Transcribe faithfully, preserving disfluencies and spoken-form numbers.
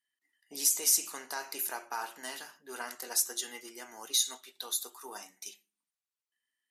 Gli stessi contatti fra partner durante la stagione degli amori sono piuttosto cruenti.